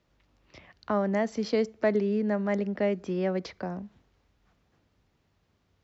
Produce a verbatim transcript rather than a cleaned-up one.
а у нас еще есть полина маленькая девочка